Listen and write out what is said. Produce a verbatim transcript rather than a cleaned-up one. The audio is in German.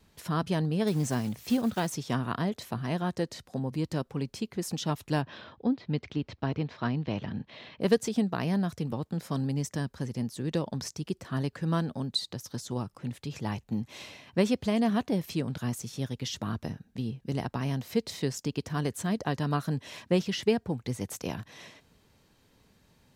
Fabian Mehringsein, vierunddreißig Jahre alt, verheiratet, promovierter Politikwissenschaftler und Mitglied bei den Freien Wählern. Er wird sich in Bayern nach den Worten von Ministerpräsident Söder ums Digitale kümmern und das Ressort künftig leiten. Welche Pläne hat der vierunddreißigjährige Schwabe? Wie will er Bayern fit fürs digitale Zeitalter machen? Welche Schwerpunkte setzt er?